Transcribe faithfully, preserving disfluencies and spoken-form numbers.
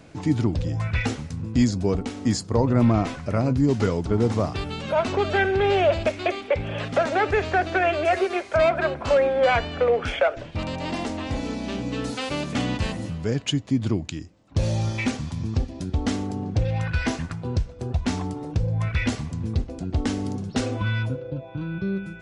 Ti drugi. Izbor iz programa Radio Beograda dva. Kako da ne? Pa znate što, to je jedini program koji ja slušam. Večiti drugi.